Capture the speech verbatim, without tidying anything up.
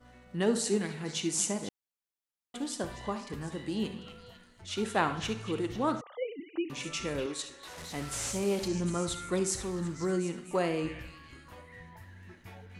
No sooner had she said it, she found herself quite another being. She found she could at once, if she chose, and say it in the most graceful and brilliant way.